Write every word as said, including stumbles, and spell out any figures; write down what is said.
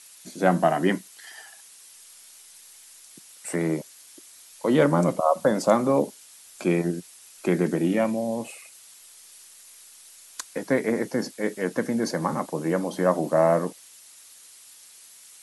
sean para bien. Sí. Oye, hermano, estaba pensando que, que deberíamos, este, este, este fin de semana podríamos ir a jugar